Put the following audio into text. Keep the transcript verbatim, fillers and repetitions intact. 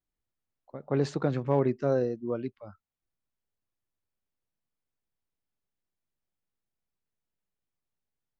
¿Cuál, cuál es tu canción favorita de Dua Lipa?